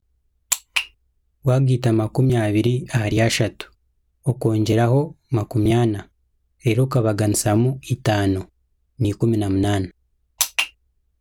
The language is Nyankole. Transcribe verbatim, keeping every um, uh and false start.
Wagaita makumi abiri ahari ashatu okwongeraho makumi ana reero okabaganisamu itaano nikumi na munaana.